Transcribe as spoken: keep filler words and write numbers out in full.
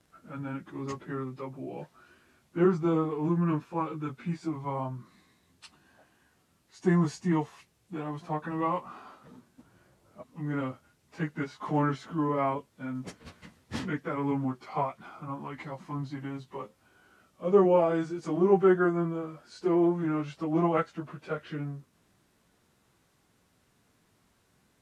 and then it goes up here to the double wall. There's the aluminum, the piece of um, stainless steel that I was talking about. I'm gonna take this corner screw out and make that a little more taut. I don't like how flimsy it is, but otherwise it's a little bigger than the stove, you know, just a little extra protection.